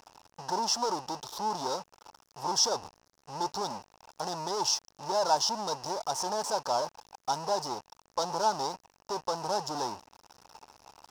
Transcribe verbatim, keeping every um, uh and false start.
ग्रीष्म ऋतूत सूर्य वृषभ, मिथुन आणि मेष या राशींमध्ये असण्याचा काळ अंदाजे पंधरा मे ते पंधरा जुलै.